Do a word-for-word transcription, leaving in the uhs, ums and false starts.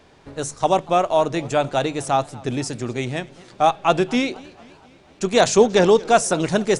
इस खबर पर और अधिक जानकारी के साथ दिल्ली से जुड़ गई हैं अदिति। चूंकि अशोक गहलोत का संगठन के